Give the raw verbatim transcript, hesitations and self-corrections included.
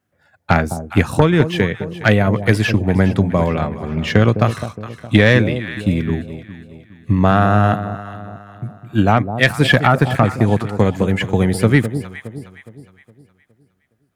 אז יכול להיות שהיה איזשהו מומנטום בעולם, אבל אני שואל אותך, יעלי, כאילו, מה, איך זה שאת התחלת לראות את כל הדברים שקורים מסביב?